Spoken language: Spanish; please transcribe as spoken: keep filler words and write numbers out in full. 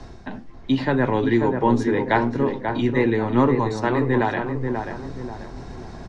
hija de Rodrigo Ponce de Castro y de Leonor González de Lara.